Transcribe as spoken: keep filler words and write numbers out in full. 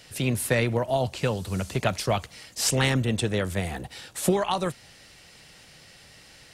Fee and Faye were all killed when a pickup truck slammed into their van. Four other